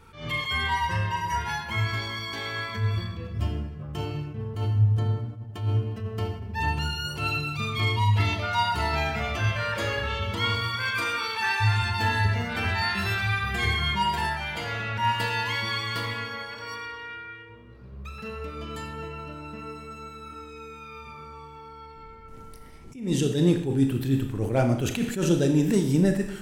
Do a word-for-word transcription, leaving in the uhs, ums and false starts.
Είναι η ζωντανή εκπομπή του τρίτου προγράμματος και πιο ζωντανή δεν γίνεται